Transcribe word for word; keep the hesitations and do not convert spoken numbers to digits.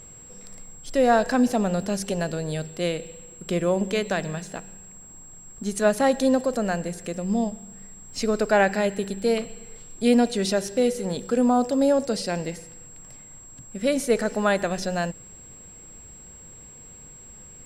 人や神様の助けなどによって受ける恩恵とありました。実は最近のことなんですけども、仕事から帰ってきて家の駐車スペースに車を止めようとしたんです。フェンスで囲まれた場所なんで